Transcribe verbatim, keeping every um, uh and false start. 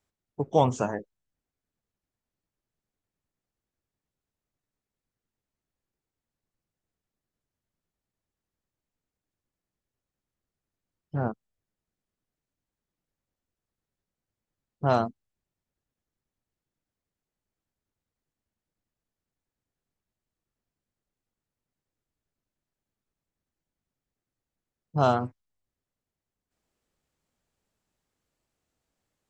वो कौन सा है? हाँ। हाँ। हाँ।